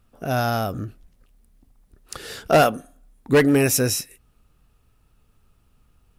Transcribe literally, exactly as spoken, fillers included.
Um, uh, Greg Manis says,